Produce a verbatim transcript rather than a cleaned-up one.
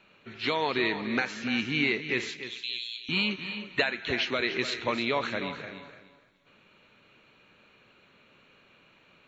جار مسیحی اسپانی در کشور اسپانیا خریدند.